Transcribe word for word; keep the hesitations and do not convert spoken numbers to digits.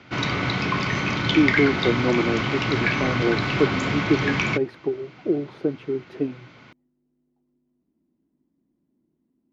He was also nominated as a finalist for the Major League Baseball All-Century Team.